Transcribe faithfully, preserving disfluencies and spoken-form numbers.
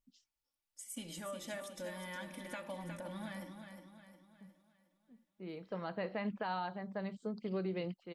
Sì, sì, dicevo certo, eh, anche l'età conta, no? Eh. Sì, insomma, se- senza, senza nessun tipo di pensiero.